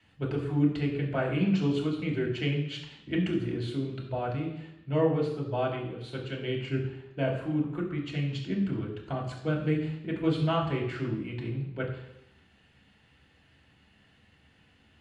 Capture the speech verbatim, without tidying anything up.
But the food taken by angels was neither changed into the assumed body, nor was the body of such a nature that food could be changed into it. Consequently, it was not a true eating, but